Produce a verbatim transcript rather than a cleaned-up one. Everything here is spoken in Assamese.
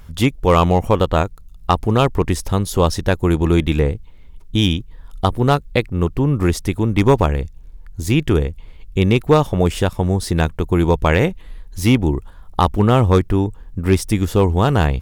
যিক পৰামৰ্শদাতাক আপোনাৰ প্ৰতিস্থান চোৱাচিতা কৰিবলৈ দিলে ই আপোনাক এক নতুন দৃষ্টিকোণ দিব পাৰে যিটোৱে এনেকুৱা সমস্যাসমূহ চিনাক্ত কৰিব পাৰে যিবোৰ আপোনাৰ হয়তো দৃষ্টিগোচৰ হোৱা নাই।